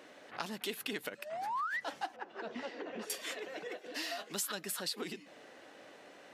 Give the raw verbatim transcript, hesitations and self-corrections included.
على كيف كيفك. بس ناقصها شوية